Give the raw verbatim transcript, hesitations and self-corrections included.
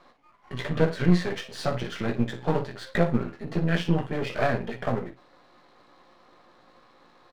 It conducts research in subjects relating to politics, government, international affairs and economy.